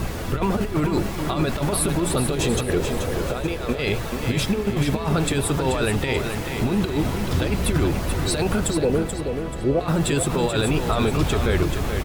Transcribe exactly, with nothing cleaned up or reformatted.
బ్రహ్మదేవుడు ఆమె తపస్సుకు సంతోషించాడు. కానీ ఆమె విష్ణువుని వివాహం చేసుకోవాలంటే ముందు దైత్యుడు శంఖచూడను వివాహం చేసుకోవాలని ఆమెకు చెప్పాడు.